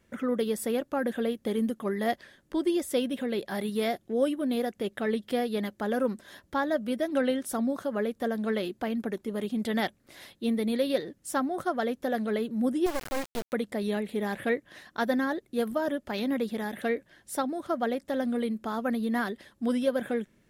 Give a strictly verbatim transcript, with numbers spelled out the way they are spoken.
அவர்களுடைய செயற்பாடுகளை தெரிந்து கொள்ள, புதிய செய்திகளை அறிய, ஓய்வு நேரத்தை கழிக்க என பலரும் பல விதங்களில் சமூக வலைத்தளங்களை பயன்படுத்தி வருகின்றனர். இந்த நிலையில் சமூக வலைத்தளங்களை முதியவர்கள் எப்படி கையாள்கிறார்கள், அதனால் எவ்வாறு பயனடைகிறார்கள், சமூக வலைத்தளங்களின் பாவனையினால் முதியவர்கள்